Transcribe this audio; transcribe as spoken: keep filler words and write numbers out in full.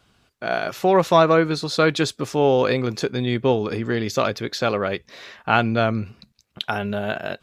uh, four or five overs or so just before England took the new ball that he really started to accelerate. And um, and uh,